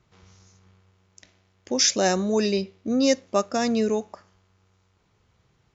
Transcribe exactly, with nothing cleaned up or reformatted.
пошлая молли нет пока не рок